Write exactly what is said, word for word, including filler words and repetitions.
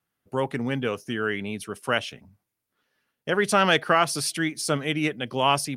broken window theory needs refreshing. Every time I cross the street, some idiot in a glossy